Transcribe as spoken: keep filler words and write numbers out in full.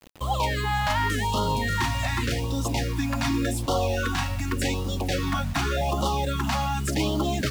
There's nothing in this world I can take. Look at my girl, all the hearts feeling.